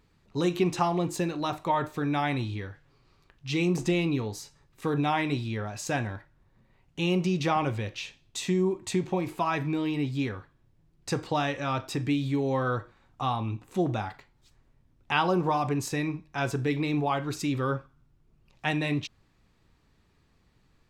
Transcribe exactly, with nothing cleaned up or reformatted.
Laken Tomlinson at left guard for nine a year. James Daniels for nine a year at center. Andy Janovich, two two point five million a year to play uh, to be your um, fullback. Allen Robinson as a big name wide receiver, and then